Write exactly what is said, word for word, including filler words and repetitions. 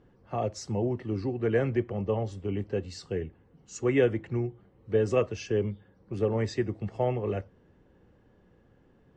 Ha'atzmaut, le jour de l'indépendance de l'État d'Israël. Soyez avec nous, Be'ezrat Hashem, nous allons essayer de comprendre la